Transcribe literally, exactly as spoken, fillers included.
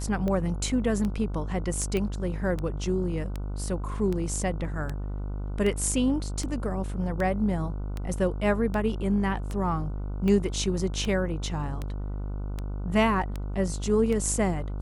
not more than two dozen people had distinctly heard what Julia so cruelly said to her, but it seemed to the girl from the Red Mill as though everybody in that throng knew that she was a charity child. That, as Julia said,